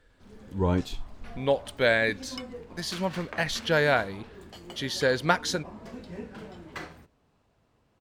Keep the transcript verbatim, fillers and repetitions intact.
Right. Not bad. This is one from S J A. She says, Max and...